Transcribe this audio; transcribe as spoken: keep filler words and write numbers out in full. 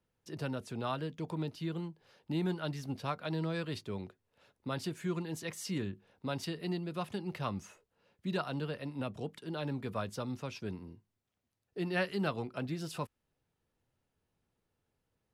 Internationale dokumentieren, nehmen an diesem Tag eine neue Richtung. Manche führen ins Exil, manche in den bewaffneten Kampf. Wieder andere enden abrupt in einem gewaltsamen Verschwinden. In Erinnerung an dieses Verfahren